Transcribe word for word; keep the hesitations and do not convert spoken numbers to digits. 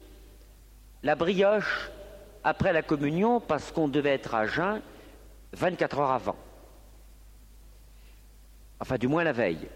la brioche après la communion parce qu'on devait être à jeun vingt-quatre heures avant. Enfin, du moins la veille.